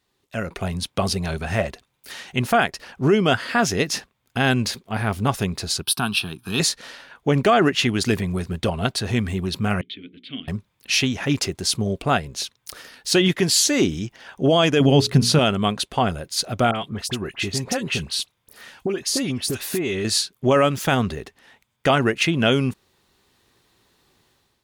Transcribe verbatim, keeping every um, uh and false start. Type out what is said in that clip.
Aeroplanes buzzing overhead. In fact, rumour has it, and I have nothing to substantiate this, when Guy Ritchie was living with Madonna, to whom he was married to at the time, she hated the small planes. So you can see why there was concern amongst pilots about Mister Ritchie's intentions. Well, it seems the fears were unfounded. Guy Ritchie, known